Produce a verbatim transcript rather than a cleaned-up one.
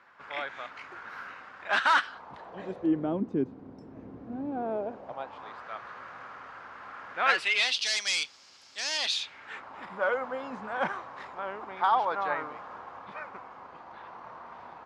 You're just being mounted. Ah. I'm actually stuck. No! That's it, yes, Jamie! Yes! No means no! No means Power, no. Jamie!